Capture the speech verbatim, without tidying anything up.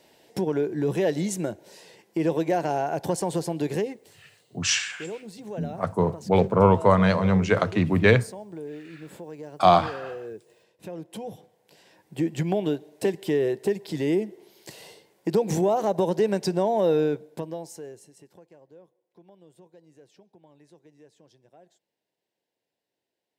pour le, le réalisme et le regard à, à trois cent soixante degrés. Už ako bolo prorokované o ňom, že aký bude. A faire le tour du, du monde tel qu'il, tel qu'il est. Et donc voir, aborder maintenant, euh, pendant ces, ces, ces trois quarts d'heure, comment nos organisations, comment les organisations générales